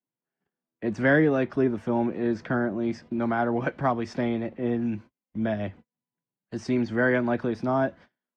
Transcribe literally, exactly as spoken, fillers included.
It's very likely the film is currently, no matter what, probably staying in May. It seems very unlikely it's not,